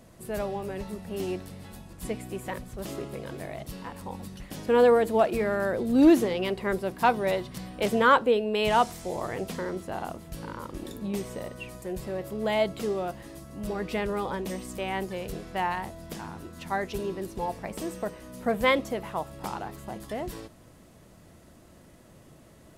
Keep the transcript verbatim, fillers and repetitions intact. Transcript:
That a woman who paid sixty cents was sleeping under it at home. So in other words, what you're losing in terms of coverage is not being made up for in terms of um, usage. And so it's led to a more general understanding that um, charging even small prices for preventive health products like this